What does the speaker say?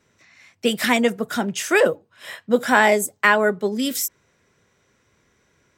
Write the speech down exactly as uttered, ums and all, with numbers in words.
they kind of become true because our beliefs